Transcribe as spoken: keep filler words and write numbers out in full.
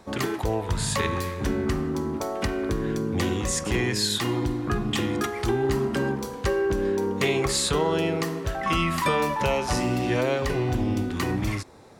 com você. Me esqueço de tudo em sonho e fantasia. Um